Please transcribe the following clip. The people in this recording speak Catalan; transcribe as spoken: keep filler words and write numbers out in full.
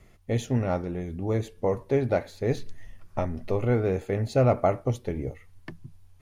És una de les dues portes d'accés amb torre de defensa a la part posterior.